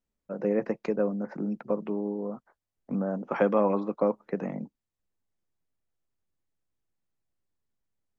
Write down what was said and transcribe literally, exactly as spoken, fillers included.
دايرتك كده والناس اللي انت برضو مصاحبها واصدقائك كده يعني.